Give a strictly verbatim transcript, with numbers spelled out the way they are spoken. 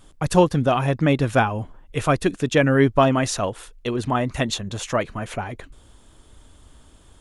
I told him that I had made a vow. If I took the Generu by myself, it was my intention to strike my flag.